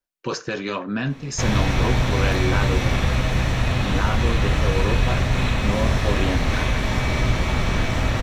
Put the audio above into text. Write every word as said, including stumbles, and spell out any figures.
Posteriormente se nombró por el lado lado de Europa nororiental.